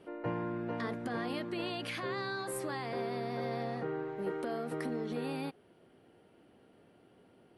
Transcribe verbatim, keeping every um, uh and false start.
I'd buy a big house where we both can live.